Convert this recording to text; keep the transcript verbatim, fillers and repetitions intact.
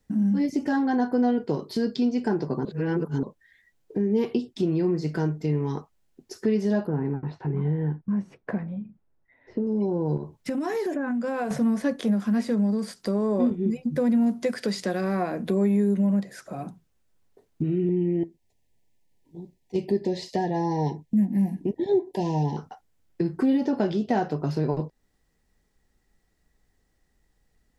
うん、そういう時間がなくなると、通勤時間とかがなくなると、ね、一気に読む時間っていうのは作りづらくなりましたね。確かに。そう。じゃあ、前田さんが、そのさっきの話を戻すと、うんうん、念頭に持っていくとしたら、どういうものですか？うーん、持っていくとしたら、うんうん、なんか、ウクレレとかギターとかそういう